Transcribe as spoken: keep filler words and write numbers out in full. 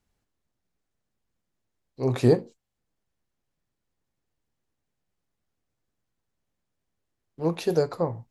Ok. Ok, d'accord.